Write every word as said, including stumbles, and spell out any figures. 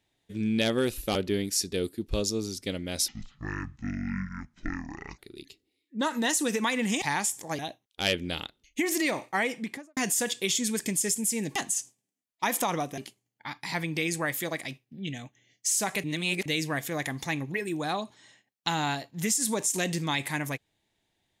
never thought doing Sudoku puzzles is going to mess with my ability to play Rocket League. Not mess with, it might enhance past like that. I have not. Here's the deal, all right? Because I've had such issues with consistency in the pants, I've thought about that. Like, having days where I feel like I, you know, suck at, and then days where I feel like I'm playing really well. Uh, this is what's led to my kind of like